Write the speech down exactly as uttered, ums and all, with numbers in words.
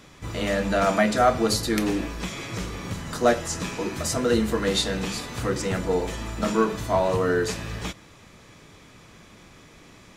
And uh, my job was to collect some of the information, for example, number of followers,